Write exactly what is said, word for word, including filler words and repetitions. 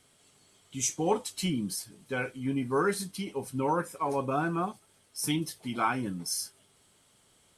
Die Sportteams der University of North Alabama sind die Lions.